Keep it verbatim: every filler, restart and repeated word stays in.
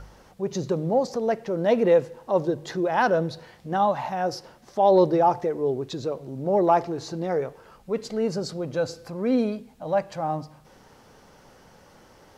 which is the most electronegative of the two atoms, now has followed the octet rule, which is a more likely scenario, which leaves us with just three electrons